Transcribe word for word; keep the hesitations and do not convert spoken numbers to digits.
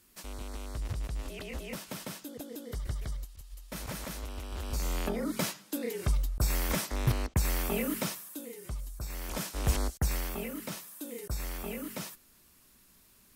You, you. You lose. You lose. You lose. You